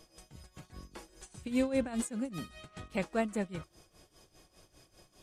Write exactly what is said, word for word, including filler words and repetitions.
비오에이 방송은 객관적인